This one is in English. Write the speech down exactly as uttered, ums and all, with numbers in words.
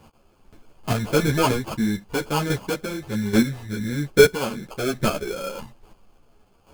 On Sunday morning, she puts on her slippers and leaves the newspaper on cold Canada.